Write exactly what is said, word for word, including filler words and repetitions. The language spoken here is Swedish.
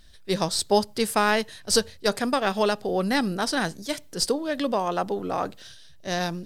Vi har Spotify. Alltså jag kan bara hålla på och nämna sådana här jättestora globala bolag.